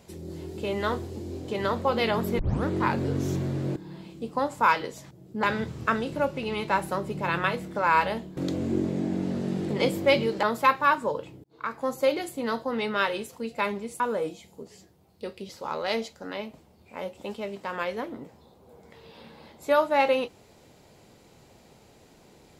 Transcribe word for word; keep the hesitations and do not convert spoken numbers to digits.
que não, que não poderão ser arrancadas. E com falhas, a micropigmentação ficará mais clara. Nesse período, não se apavore. Aconselha-se não comer marisco e carne de alérgicos. Eu que sou alérgica, né? Aí é que tem que evitar mais ainda. Se houverem